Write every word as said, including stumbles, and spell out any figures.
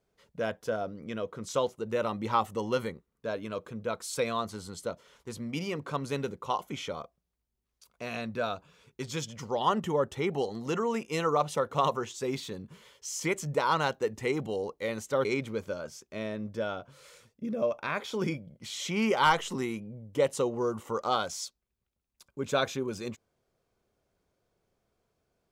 that, um, you know, consults the dead on behalf of the living, that, you know, conducts seances and stuff. This medium comes into the coffee shop and uh, is just drawn to our table and literally interrupts our conversation, sits down at the table and starts to engage with us. And, uh, you know, actually, she actually gets a word for us, which actually was interesting.